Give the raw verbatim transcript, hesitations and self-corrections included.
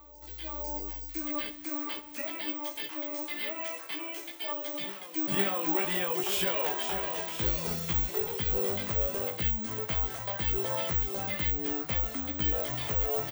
Yo, radio show.